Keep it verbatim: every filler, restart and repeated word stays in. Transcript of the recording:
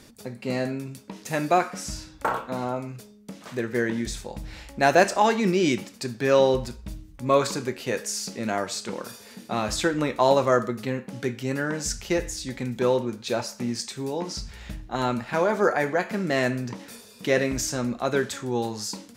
Again, ten bucks. Um, they're very useful. Now that's all you need to build most of the kits in our store. Uh, certainly all of our begin beginners kits you can build with just these tools. Um, however, I recommend getting some other tools